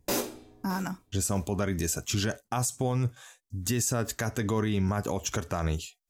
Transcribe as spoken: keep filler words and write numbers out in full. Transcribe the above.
Áno. Že sa mu podarí desať. Čiže aspoň desať kategórií mať odškrtaných.